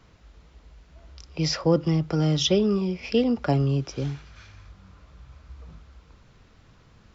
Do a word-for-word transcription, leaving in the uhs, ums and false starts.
исходное положение фильм комедия